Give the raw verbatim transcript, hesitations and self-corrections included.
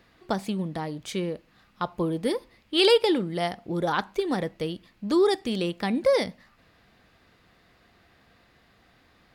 பசி உண்டாயிற்று. அப்பொழுது இலைகளுள்ள ஒரு அத்தி மரத்தை தூரத்திலே கண்டு